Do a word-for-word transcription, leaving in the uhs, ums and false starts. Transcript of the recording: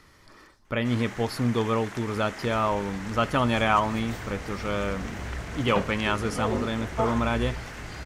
Pre nich je posun do World Tour zatiaľ, zatiaľ nereálny, pretože ide o peniaze samozrejme v prvom rade.